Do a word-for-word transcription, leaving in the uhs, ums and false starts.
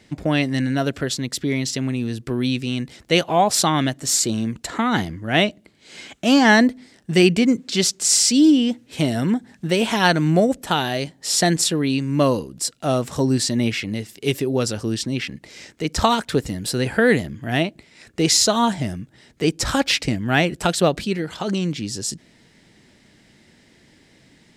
point, and then another person experienced him when he was bereaving. They all saw him at the same time, right? And they didn't just see him, they had multi-sensory modes of hallucination, if, if it was a hallucination. They talked with him, so they heard him, right? They saw him. They touched him, right? It talks about Peter hugging Jesus.